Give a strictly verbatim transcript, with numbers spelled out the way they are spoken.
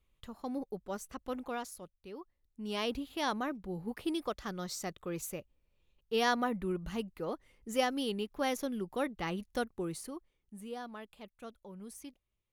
তথ্যসমূহ উপস্থাপন কৰা স্বত্ত্বেও ন্যায়াধীশে আমাৰ বহুখিনি কথা নস্যাৎ কৰিছে। এয়া আমাৰ দুৰ্ভাগ্য যে আমি এনেকুৱা এজন লোকৰ দায়িত্বত পৰিছো যিয়ে আমাৰ ক্ষেত্ৰত অনুচিত